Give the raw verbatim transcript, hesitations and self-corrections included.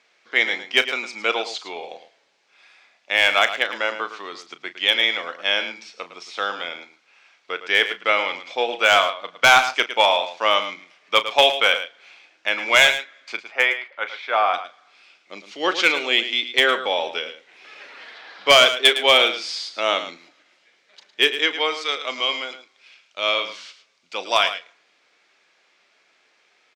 being in Giffens Middle School, and I can't remember if it was the beginning or end of the sermon, but David Bowen pulled out a basketball from the pulpit and went to take a shot. Unfortunately, he airballed it, but it was um, it, it was a, a moment of delight.